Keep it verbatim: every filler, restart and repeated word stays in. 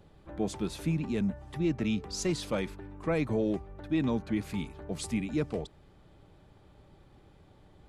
Posbus vier een twee drie ses vyf Craig Hall twee nul twee vier of stuur 'n e-pos